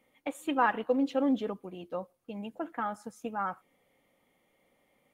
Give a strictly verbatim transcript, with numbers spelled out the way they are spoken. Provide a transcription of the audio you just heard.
e si va a ricominciare un giro pulito. Quindi in quel caso si va